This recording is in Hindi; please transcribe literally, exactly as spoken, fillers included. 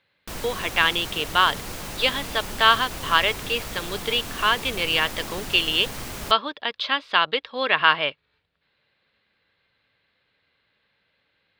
को हटाने के बाद यह सप्ताह भारत के समुद्री खाद्य निर्यातकों के लिए बहुत अच्छा साबित हो रहा है।